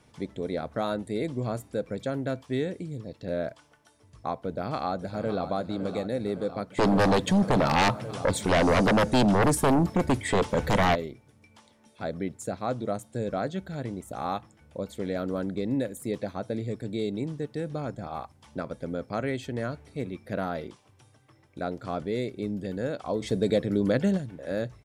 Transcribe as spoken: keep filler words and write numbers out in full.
Victoria ප්‍රාන්තයේ ගෘහස්ත ප්‍රචණ්ඩත්වය ඉහළට. අපදා ආධාර ලබා දීම ගැන ලේබර් පක්ෂයෙන් වන චෝදනා ඔස්ට්‍රේලියානු අගමැති මොරිසන් ප්‍රතික්ෂේප කරයි. හයිබ්‍රිඩ් සහ දුරස්ථ රාජකාරි නිසා ඔස්ට්‍රේලියානුවන්ගෙන් සියයට හතළිහකගේ නින්දට බාධා නවතම පර්යේෂණයක් හෙළි කරයි. ලංකාවේ ඉන්ධන ඖෂධ ගැටලු මැඩලන්න